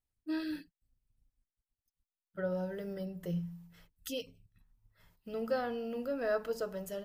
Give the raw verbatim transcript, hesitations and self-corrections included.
Probablemente. Que nunca, nunca me había puesto a pensar